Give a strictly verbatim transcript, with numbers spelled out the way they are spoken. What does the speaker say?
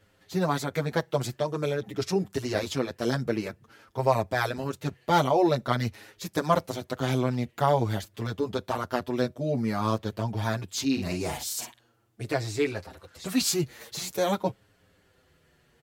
Siinä vaiheessa kävin katsomassa, että onko meillä nyt niin sumpteliä isolle, että lämpöliä kovalla päällä. Mä muistin, että päällä ollenkaan, niin sitten Martta sanoi, että kun hän on niin kauheasti, tulee tuntuu, että alkaa tulleen kuumia aaltoja, että onko hän nyt siinä iässä. Mitä se sillä tarkoitti? No vissi, se sitten alkoi